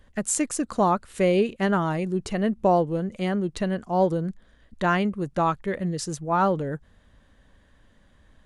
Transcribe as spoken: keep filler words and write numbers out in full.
At six o'clock, Fay and I, Lieutenant Baldwin and Lieutenant Alden, dined with Doctor and Missus Wilder.